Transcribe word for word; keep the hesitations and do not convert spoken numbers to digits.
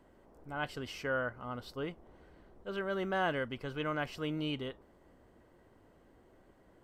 Not actually sure, honestly. Doesn't really matter because we don't actually need it.